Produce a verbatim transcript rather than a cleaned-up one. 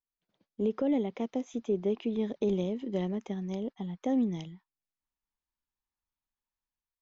L'école a la capacité d'accueillir élèves de la maternelle à la terminale.